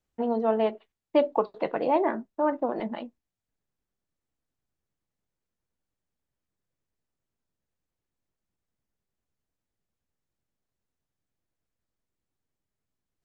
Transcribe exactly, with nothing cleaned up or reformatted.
পানীয় জলের সেভ করতে পারি, তাই না? তোমার কি মনে হয়?